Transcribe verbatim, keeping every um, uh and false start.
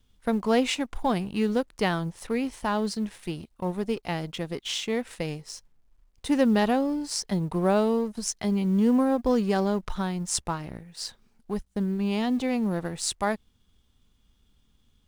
From Glacier Point you look down three thousand feet over the edge of its sheer face to the meadows and groves and innumerable yellow pine spires, with the meandering river sparkling